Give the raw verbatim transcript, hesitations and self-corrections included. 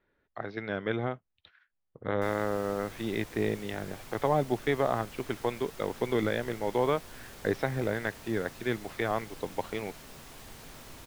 عايزين نعملها. آه في ايه تاني يعني؟ احنا طبعا البوفيه بقى هنشوف الفندق، لو الفندق اللي هيعمل الموضوع ده هيسهل علينا كتير، اكيد البوفيه عنده طباخين